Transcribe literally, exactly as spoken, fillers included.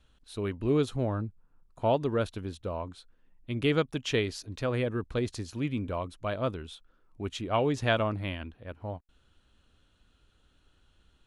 So he blew his horn, called the rest of his dogs, and gave up the chase until he had replaced his leading dogs by others, which he always had on hand at home.